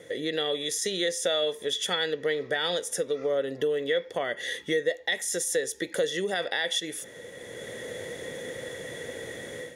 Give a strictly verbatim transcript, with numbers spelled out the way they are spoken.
You know, you see yourself as trying to bring balance to the world and doing your part. You're the exorcist because you have actually